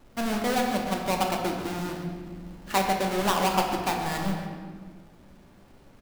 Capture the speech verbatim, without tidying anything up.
อันนี้ก็ยังเห็นทำตัวปกติดีใครจะไปรู้ล่ะว่าเขาคิดแบบนั้น